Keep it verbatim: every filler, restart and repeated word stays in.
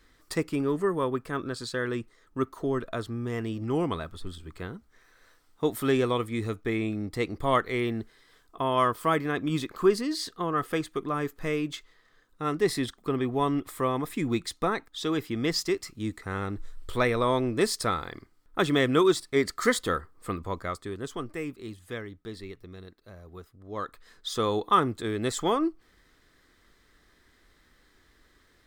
taking over while we can't necessarily record as many normal episodes as we can. Hopefully a lot of you have been taking part in our Friday night music quizzes on our Facebook Live page, and this is going to be one from a few weeks back, so if you missed it, you can play along this time. As you may have noticed, it's Krister from the podcast doing this one. Dave is very busy at the minute uh, with work, so I'm doing this one.